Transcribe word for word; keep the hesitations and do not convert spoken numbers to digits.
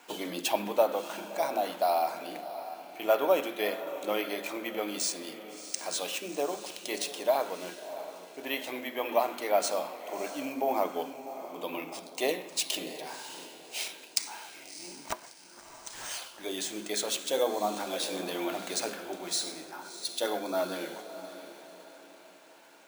죽음이 전보다 더 클까 하나이다 하니 빌라도가 이르되 너에게 경비병이 있으니 가서 힘대로 굳게 지키라 하거늘 그들이 경비병과 함께 가서 돌을 임봉하고 무덤을 굳게 지키니라. 우리가 예수님께서 십자가 고난 당하시는 내용을 함께 살펴보고 있습니다. 십자가 고난을